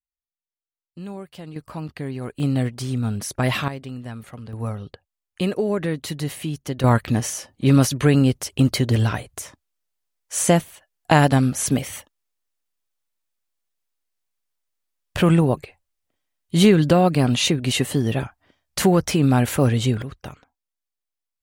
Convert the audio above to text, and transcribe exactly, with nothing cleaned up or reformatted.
Nor can you conquer your inner demons by hiding them from the world. In order to defeat the darkness, you must bring it into the light. Seth Adam Smith. Prolog. Juldagen tjugo tjugofyra, två timmar före julottan.